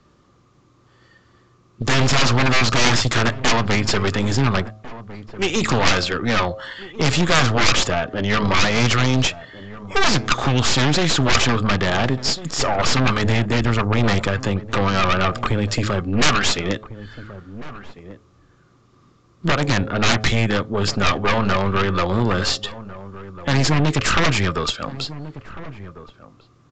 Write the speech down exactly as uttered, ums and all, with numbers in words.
Denzel's one of those guys, he kind of elevates everything. He's in like Equalizer, you know. If you guys watch that and you're my age range, it was a cool series. I used to watch it with my dad. It's it's awesome. I mean, they, they, there's a remake, I think, going on right now with Queen Latifah. I've never seen it. But again, an I P that was not well known, very low on the list. And he's going to make a trilogy of those films.